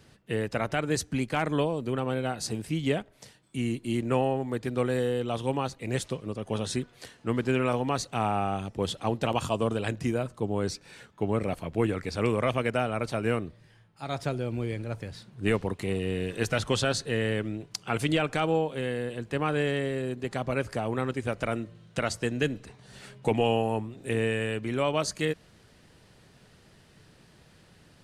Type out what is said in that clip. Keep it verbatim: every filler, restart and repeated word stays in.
eh, tratar de explicarlo de una manera sencilla y, y no metiéndole las gomas en esto, en otras cosas sí, no metiéndole las gomas a, pues, a un trabajador de la entidad como es, como es Rafa Puello, al que saludo. Rafa, ¿qué tal? Arratsaldeon. Arratsaldeon, muy bien, gracias. Digo, porque estas cosas, eh, al fin y al cabo, eh, el tema de, de que aparezca una noticia tran, trascendente como eh, Bilbao Basket